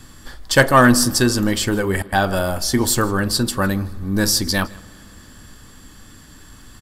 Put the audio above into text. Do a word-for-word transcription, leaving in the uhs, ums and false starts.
Check our instances and make sure that we have a S Q L Server instance running in this example.